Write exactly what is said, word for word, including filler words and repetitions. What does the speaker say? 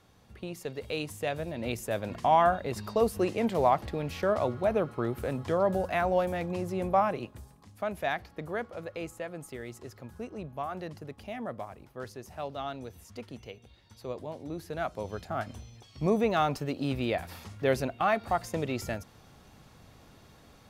piece of the A seven and A seven R is closely interlocked to ensure a weatherproof and durable alloy magnesium body. Fun fact, the grip of the A seven series is completely bonded to the camera body versus held on with sticky tape, so it won't loosen up over time. Moving on to the E V F, there's an eye proximity sensor